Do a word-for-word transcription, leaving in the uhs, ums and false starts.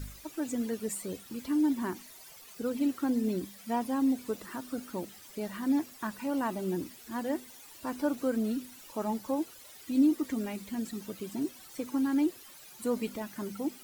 हाफोरजों लोगोसे बिथांमोनहा रहिलखन्डनि राजा मुकुट हाफोरखौ देरहानो आखायाव लादोंमोन आरो पाथरगढ़नि खरंखौ बिनि बुथुमनाय धोन सम्पतिजों सेख'नानै जबीता खानखौ